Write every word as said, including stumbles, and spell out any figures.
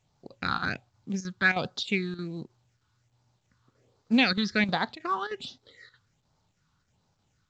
uh, was about to. No, he was going back to college.